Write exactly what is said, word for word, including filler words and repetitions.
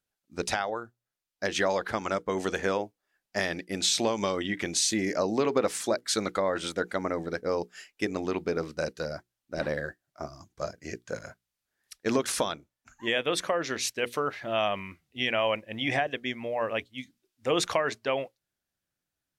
the tower as y'all are coming up over the hill. And in slow-mo, you can see a little bit of flex in the cars as they're coming over the hill, getting a little bit of that uh, that air. Uh, but it uh, it looked fun. Yeah, those cars are stiffer, um, you know, and, and you had to be more like you. Those cars don't